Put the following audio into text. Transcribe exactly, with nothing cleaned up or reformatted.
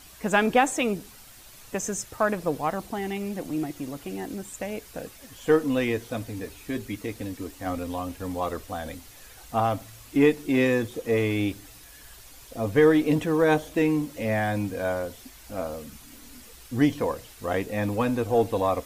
Because I'm guessing this is part of the water planning that we might be looking at in the state. But certainly it's something that should be taken into account in long-term water planning. Uh, it is a, a very interesting and uh, uh, resource, right? And one that holds a lot of